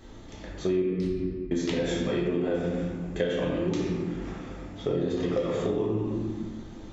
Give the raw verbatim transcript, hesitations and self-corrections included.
So you use cash, but you don't have cash on you. So I just take out a phone